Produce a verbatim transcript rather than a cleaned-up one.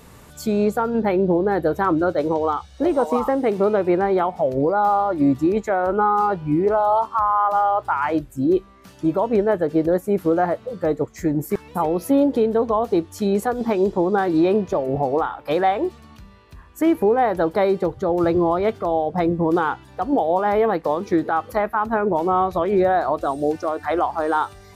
刺身拼盤咧就差唔多整好啦。呢、這個刺身拼盤裏邊咧有蠔啦、魚子醬啦、魚啦、蝦啦、帶子。而嗰邊咧就見到師傅咧係繼續串燒。頭先見到嗰碟刺身拼盤啊，已經做好啦，幾靚。師傅咧就繼續做另外一個拼盤啦。咁我咧因為趕住搭車返香港啦，所以咧我就冇再睇落去啦。